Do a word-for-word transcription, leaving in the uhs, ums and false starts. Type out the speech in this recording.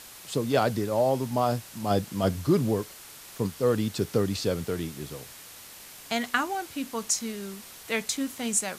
so yeah, I did all of my, my, my good work from thirty to thirty-seven, thirty-eight years old. And I want people to, there are two things that